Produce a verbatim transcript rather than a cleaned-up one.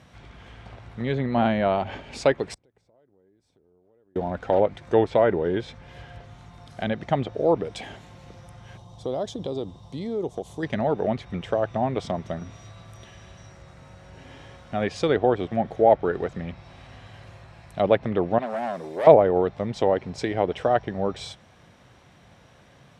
I'm using my uh, cyclic stick sideways, or whatever you want to call it, to go sideways, and it becomes orbit. So it actually does a beautiful freaking orbit once you've been tracked onto something. Now these silly horses won't cooperate with me. I'd like them to run around while I orbit them so I can see how the tracking works